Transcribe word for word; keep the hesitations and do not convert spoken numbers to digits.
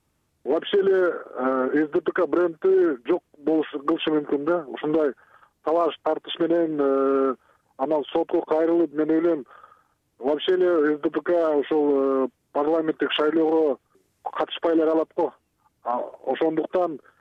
Вообще эле эс дэ пэ ка бренди жок болушу кылышы мүмкүн да. Ушундай талаш тартыш менен анан сотко кайрылып, мен ойлойм, вообще эле эс дэ пэ ка ошол парламенттик шайлоого катышпай эле калат го. Ошондуктан